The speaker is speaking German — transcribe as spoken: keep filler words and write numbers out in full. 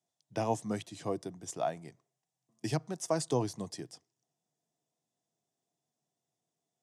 Darauf möchte ich heute ein bisschen eingehen. Ich habe mir zwei Storys notiert.